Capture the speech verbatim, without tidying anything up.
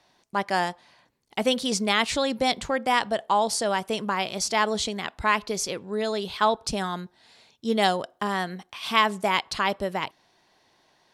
like a, I think he's naturally bent toward that, but also I think by establishing that practice, it really helped him, you know, um, have that type of act.